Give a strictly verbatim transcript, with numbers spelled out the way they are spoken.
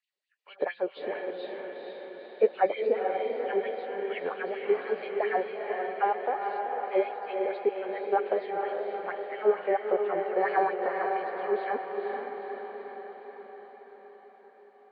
otras opciones que parecen bueno, las papas, de distintos tipos de papas, parece como que la proximidad a la que se usa.